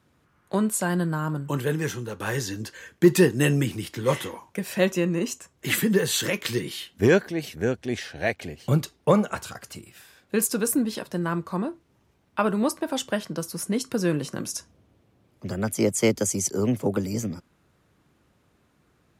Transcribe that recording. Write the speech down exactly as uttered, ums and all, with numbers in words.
Und seinen Namen. Und wenn wir schon dabei sind, bitte nenn mich nicht Lotto. Gefällt dir nicht? Ich finde es schrecklich. Wirklich, wirklich schrecklich. Und unattraktiv. Willst du wissen, wie ich auf den Namen komme? Aber du musst mir versprechen, dass du es nicht persönlich nimmst. Und dann hat sie erzählt, dass sie es irgendwo gelesen hat.